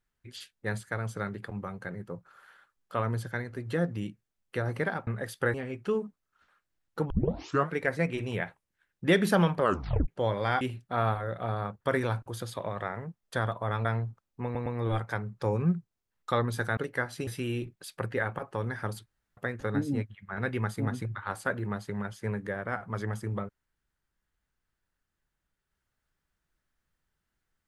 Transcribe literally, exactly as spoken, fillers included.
yang sekarang sedang dikembangkan itu. Kalau misalkan itu jadi, kira-kira apa ekspresinya itu ke aplikasinya gini ya. Dia bisa mempelajari pola uh, uh, perilaku seseorang, cara orang yang mengeluarkan tone. Kalau misalkan aplikasi si seperti apa tone-nya harus apa intonasinya Hmm. gimana di masing-masing bahasa, di masing-masing negara, masing-masing bangsa.